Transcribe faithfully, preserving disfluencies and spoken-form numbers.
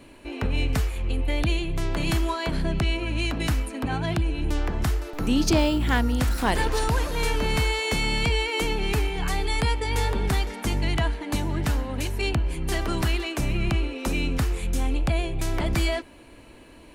دی جی حمید خارج.